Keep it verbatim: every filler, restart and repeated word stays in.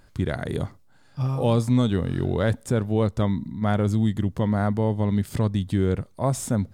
Pirálja. Ah. Az nagyon jó. Egyszer voltam már az új Grupamában, valami Fradi Győr, azt hiszem